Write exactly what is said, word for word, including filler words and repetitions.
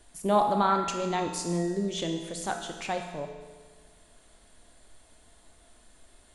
is not the man to renounce an illusion for such a trifle.